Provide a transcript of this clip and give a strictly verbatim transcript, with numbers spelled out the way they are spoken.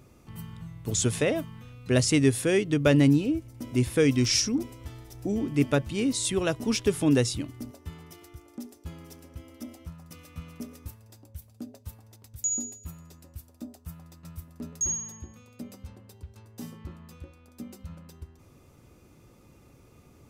Pour ce faire, placez des feuilles de bananier, des feuilles de chou ou des papiers sur la couche de fondation.